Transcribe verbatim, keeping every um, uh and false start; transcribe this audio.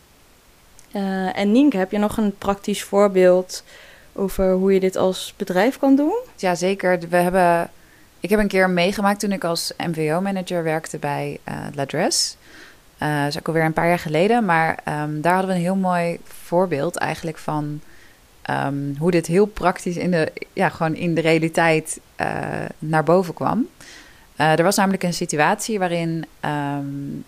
Uh, en Nienke, heb je nog een praktisch voorbeeld over hoe je dit als bedrijf kan doen? Ja, zeker. We hebben, ik heb een keer meegemaakt toen ik als M V O-manager werkte bij uh, L'Adresse. Uh, dat is ook alweer een paar jaar geleden. Maar um, daar hadden we een heel mooi voorbeeld eigenlijk van um, hoe dit heel praktisch in de, ja, gewoon in de realiteit uh, naar boven kwam. Uh, er was namelijk een situatie waarin um,